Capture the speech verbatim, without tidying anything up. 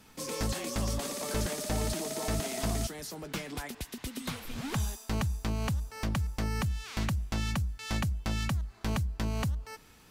Transform to a grown man, transform again like